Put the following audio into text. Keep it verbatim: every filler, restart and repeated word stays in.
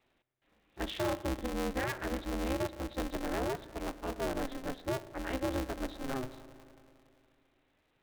Això contribuirà a disminuir les tensions generades per la falta de legislació en aigües internacionals.